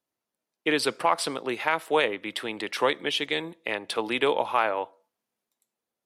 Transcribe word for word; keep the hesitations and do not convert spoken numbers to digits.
It is approximately halfway between Detroit, Michigan and Toledo, Ohio.